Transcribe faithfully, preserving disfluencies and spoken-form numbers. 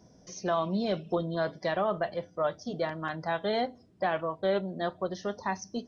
اسلامی بنیادگرا و افراطی در منطقه در واقع خودش رو تثبیت